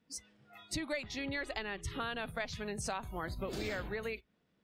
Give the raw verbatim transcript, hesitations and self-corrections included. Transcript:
two great juniors and a ton of freshmen and sophomores, but we are really